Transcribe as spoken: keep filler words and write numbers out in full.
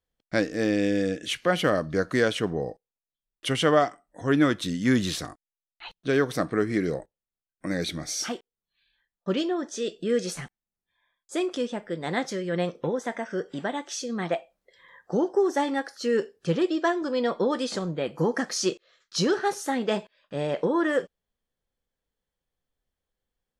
はい、えー、出版社は白夜書房。著者は堀之内裕二さん。はい、じゃあ、陽子さん、プロフィールをお願いします。はい。堀之内裕二さん。せんきゅうひゃくななじゅうよねん大阪府茨木市生まれ。高校在学中、テレビ番組のオーディションで合格し、じゅうはっさいで、えー、オール